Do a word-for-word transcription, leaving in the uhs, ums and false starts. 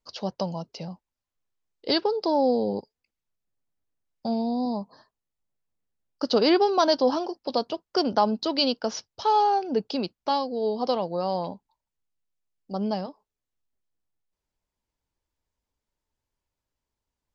좋았던 것 같아요. 일본도, 어, 그쵸. 일본만 해도 한국보다 조금 남쪽이니까 습한 느낌 있다고 하더라고요. 맞나요?